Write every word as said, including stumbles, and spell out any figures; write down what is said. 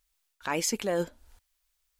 Rejseglad